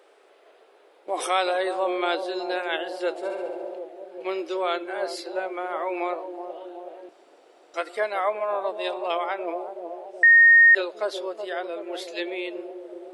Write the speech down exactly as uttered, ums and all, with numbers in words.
وقال أيضا: ما زلنا أعزة منذ أن أسلم عمر. قد كان عمر رضي الله عنه القسوة على المسلمين